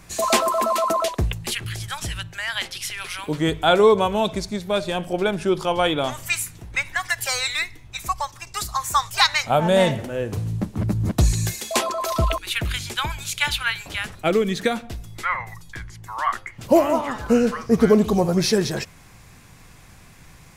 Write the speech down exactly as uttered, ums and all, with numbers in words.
Monsieur le Président, c'est votre mère, elle dit que c'est urgent. Ok, allô maman, qu'est-ce qui se passe? Il y a un problème, je suis au travail là. Mon fils, maintenant que tu es élu, il faut qu'on prie tous ensemble. Dis amen. Amen. Amen. Monsieur le Président, Niska sur la ligne quatre. Allô Niska? No, it's Barack. Oh, et demande-lui comment va Michel, j'ai